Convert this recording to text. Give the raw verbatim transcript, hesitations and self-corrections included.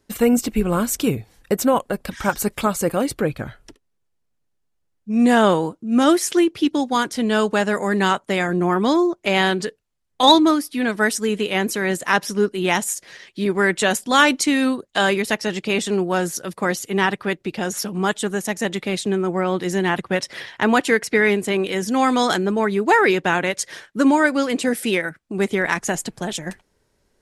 things do people ask you? It's not a, perhaps a classic icebreaker. No, mostly people want to know whether or not they are normal, and almost universally the answer is absolutely yes. You were just lied to. Uh, your sex education was, of course, inadequate because so much of the sex education in the world is inadequate, and what you're experiencing is normal, and the more you worry about it, the more it will interfere with your access to pleasure.